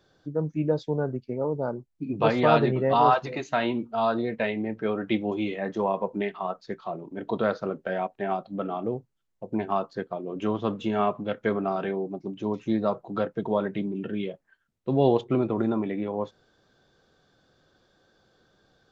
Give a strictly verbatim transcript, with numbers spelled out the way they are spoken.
एकदम पीला सोना दिखेगा वो दाल। वो भाई स्वाद आज नहीं रहेगा आज उसमें। के टाइम आज के टाइम में प्योरिटी वही है जो आप अपने हाथ से खा लो। मेरे को तो ऐसा लगता है, अपने हाथ बना लो, अपने हाथ से खा लो। जो सब्जियां आप घर पे बना रहे हो, मतलब जो चीज आपको घर पे क्वालिटी मिल रही है, तो वो हॉस्टल में थोड़ी ना मिलेगी।